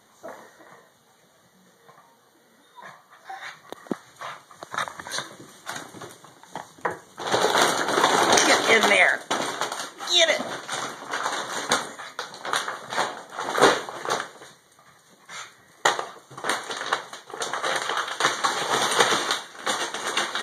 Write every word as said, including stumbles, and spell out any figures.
Get in there. Get it.